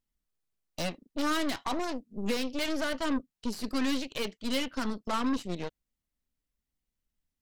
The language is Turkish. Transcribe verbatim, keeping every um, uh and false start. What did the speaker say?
E, yani ama renklerin zaten psikolojik etkileri kanıtlanmış biliyorsun.